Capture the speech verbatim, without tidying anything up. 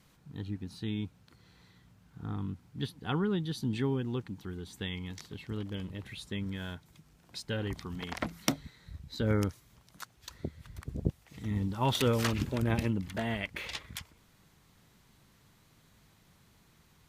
as you can see. Um, just I really just enjoyed looking through this thing. It's just really been an interesting uh, study for me. So, and also I want to point out in the back,